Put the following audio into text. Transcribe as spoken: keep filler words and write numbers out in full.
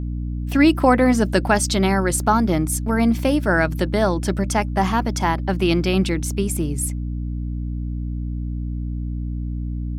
Three-quarters of the questionnaire respondents were in favor of the bill to protect the habitat of the endangered species.